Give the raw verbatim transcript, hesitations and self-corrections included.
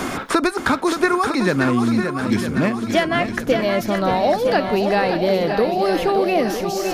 それ別に隠してるわけじゃないんですよね。じゃなくてね、その音楽以外でどう表現